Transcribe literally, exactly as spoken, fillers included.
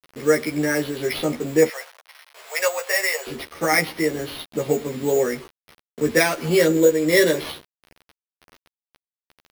recognizes there's something different. We know what that is. It's Christ in us, the hope of glory. Without him living in us,